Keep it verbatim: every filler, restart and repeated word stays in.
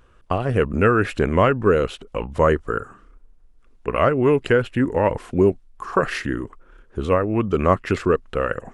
I have nourished in my breast a viper, but I will cast you off, will crush you, as I would the noxious reptile.